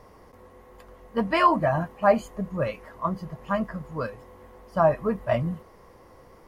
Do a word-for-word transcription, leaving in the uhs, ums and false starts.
The builder placed the brick onto the plank of wood so it would bend.